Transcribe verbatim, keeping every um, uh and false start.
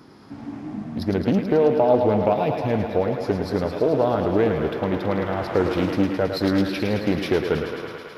He's going to beat Bill Baldwin by ten points and is going to hold on to win the twenty twenty NASCAR G T Cup Series Championship. And